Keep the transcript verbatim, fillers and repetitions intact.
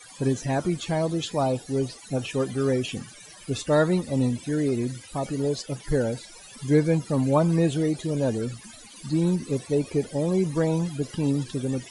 but its happy childish life was of short duration. The starving and infuriated populace of Paris, driven from one misery to another, deemed if they could only bring the king to the